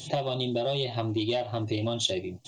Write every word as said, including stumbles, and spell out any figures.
توانیم برای همدیگر همپیمان شویم.